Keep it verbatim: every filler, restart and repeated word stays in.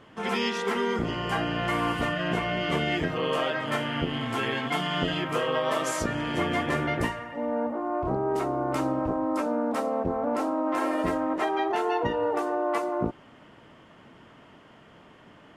Když druhý hladí její vlasy,